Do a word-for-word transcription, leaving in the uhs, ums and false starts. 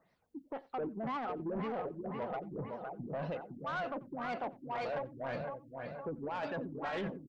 ตกได้หรอไม่ได้ว้าวตกใจตกใจตกใจตกใจถึงว่าจะถึงไหน